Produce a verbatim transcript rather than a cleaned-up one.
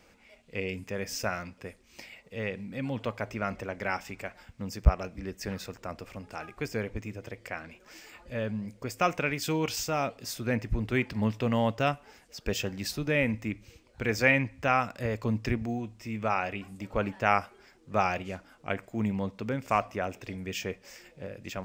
È interessante. È, è molto accattivante la grafica, non si parla di lezioni soltanto frontali. Questo è Ripetita Treccani. Eh, quest'altra risorsa, studenti punto it, molto nota, specie agli studenti, presenta eh, contributi vari, di qualità varia, alcuni molto ben fatti, altri invece eh, diciamo